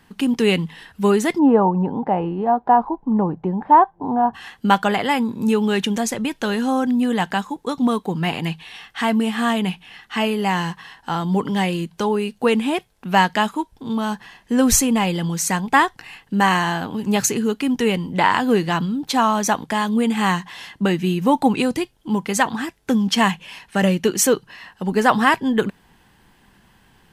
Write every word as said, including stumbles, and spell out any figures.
Kim Tuyền với rất nhiều những cái ca khúc nổi tiếng khác mà có lẽ là nhiều người chúng ta sẽ biết tới hơn, như là ca khúc Ước mơ của mẹ này, hai mươi hai này, hay là uh, Một ngày tôi quên hết. Và ca khúc uh, Lucy này là một sáng tác mà nhạc sĩ Hứa Kim Tuyền đã gửi gắm cho giọng ca Nguyên Hà, bởi vì vô cùng yêu thích một cái giọng hát từng trải và đầy tự sự, một cái giọng hát được